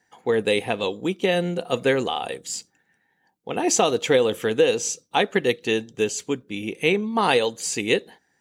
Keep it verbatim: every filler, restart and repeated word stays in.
where they have a weekend of their lives. When I saw the trailer for this, I predicted this would be a mild see-it,